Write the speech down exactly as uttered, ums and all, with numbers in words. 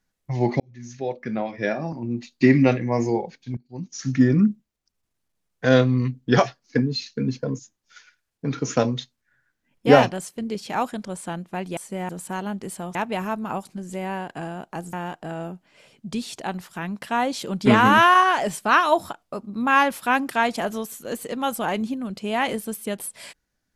wo kommt dieses Wort genau her und dem dann immer so auf den Grund zu gehen, ähm, ja, finde ich, finde ich ganz interessant. Ja, Ja, das finde ich auch interessant, weil ja, sehr, das Saarland ist auch, ja, wir haben auch eine sehr, äh, also sehr, äh, dicht an Frankreich. Und mhm, ja, es war auch äh, mal Frankreich, also es ist immer so ein Hin und Her. Ist es jetzt